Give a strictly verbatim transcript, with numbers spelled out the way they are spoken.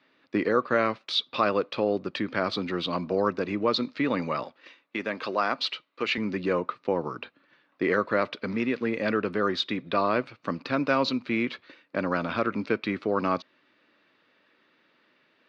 The aircraft's pilot told the two passengers on board that he wasn't feeling well. He then collapsed, pushing the yoke forward. The aircraft immediately entered a very steep dive from ten thousand feet and around one hundred fifty-four knots.